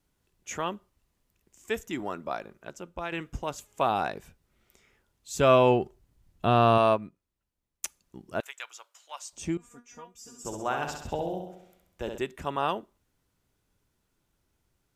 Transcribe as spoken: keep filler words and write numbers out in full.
Trump, fifty-one Biden. That's a Biden plus five. So um, I think that was a plus two for Trump since the last poll that did come out.